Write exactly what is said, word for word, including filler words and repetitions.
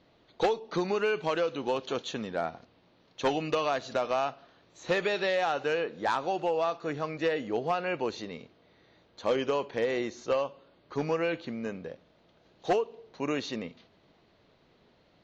곧 그물을 버려두고 쫓으니라. 조금 더 가시다가 세베대의 아들 야고보와 그 형제 요한을 보시니 저희도 배에 있어 그물을 깁는데 곧 부르시니